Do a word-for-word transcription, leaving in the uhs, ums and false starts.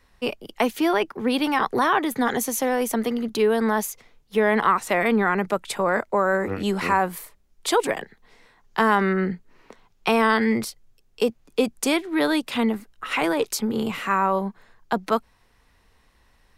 I feel like reading out loud is not necessarily something you do unless you're an author and you're on a book tour or right, you right. have children. Um, and it it did really kind of highlight to me how a book